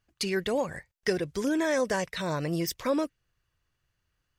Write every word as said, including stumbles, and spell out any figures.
to your door. Go to Blue Nile dot com and use promo